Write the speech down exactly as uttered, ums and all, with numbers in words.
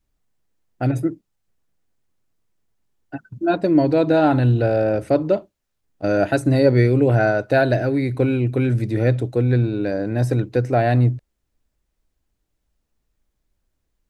انا سم- سمعت الموضوع ده عن الفضة. آه، حاسس ان هي بيقولوا هتعلى قوي، كل كل الفيديوهات وكل ال- الناس اللي بتطلع يعني.